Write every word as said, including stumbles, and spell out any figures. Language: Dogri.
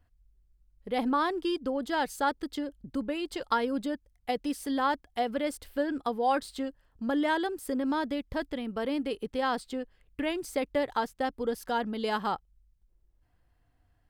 रहमान गी दो ज्हार सत्त च दुबई च आयोजत एतिसलात एवरेस्ट फिल्म अवार्ड्स च मलयालम सिनेमा दे ठत्तरें ब'रें दे इतिहास च ट्रेंडसेटर आस्तै पुरस्कार मिलेआ हा।